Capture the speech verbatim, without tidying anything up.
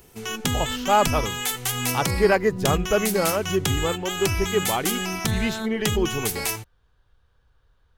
অসাধারণ! আজকের আগে জানতামই না যে বিমানবন্দর থেকে বাড়ি তিরিশ মিনিটেই পৌঁছানো যায়।